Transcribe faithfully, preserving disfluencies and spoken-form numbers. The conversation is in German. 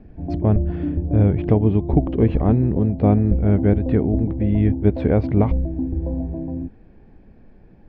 Äh, ich glaube, so guckt euch an und dann äh, werdet ihr irgendwie, wer zuerst lacht,